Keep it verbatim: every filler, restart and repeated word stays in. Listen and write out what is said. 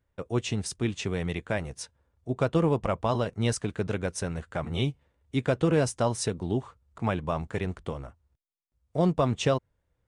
очень вспыльчивый американец, у которого пропало несколько драгоценных камней и который остался глух к мольбам Карингтона. Он помчал